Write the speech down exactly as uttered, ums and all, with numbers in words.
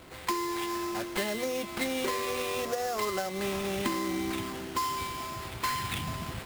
אתם איתי לעולמי.